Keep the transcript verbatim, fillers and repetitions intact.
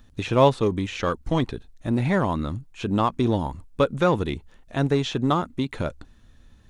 They should also be sharp-pointed, and the hair on them should not be long, but velvety, and they should not be cut.